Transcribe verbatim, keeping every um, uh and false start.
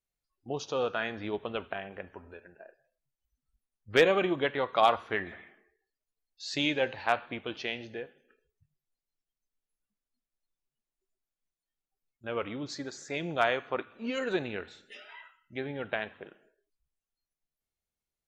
Most of the times he opens up tank and put there entirely. Wherever you get your car filled, see that have people changed there? Never. You will see the same guy for years and years giving your tank fill.